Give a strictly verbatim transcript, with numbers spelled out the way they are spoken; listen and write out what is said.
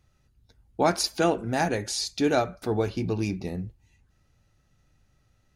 Watts felt Maddox stood up for what he believed in.